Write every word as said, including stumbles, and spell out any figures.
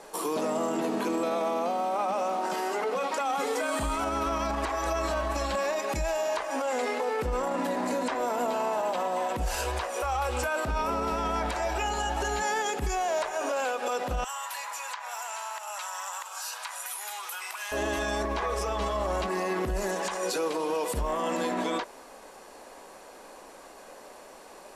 खुदा निकला पता चला गलत लेके मैं पता निकला पता चला गलत लेके मैं पता निकला ढूंढने को ज़माने में जब वफा निकला।